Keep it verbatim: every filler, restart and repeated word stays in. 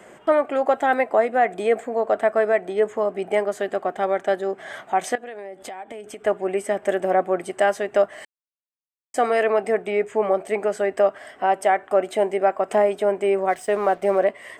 प्रथम क्लू कथा आम कह डीएफओ कथा कह डीएफओ विद्या सहित कथबार्ता जो व्हाट्सएप रे चाट होती तो पुलिस हाथ में धरा पड़ी सहित समय डीएफओ मंत्री सहित चाट कर कथा होती व्हाट्सएप माध्यम